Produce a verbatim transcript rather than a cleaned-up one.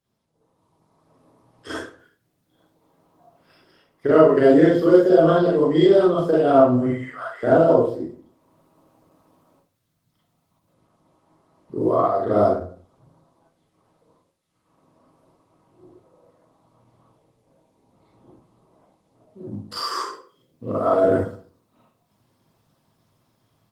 Claro, porque allí en Suecia además la comida no será muy variada, ¿o sí? Guau, claro. Pff, madre.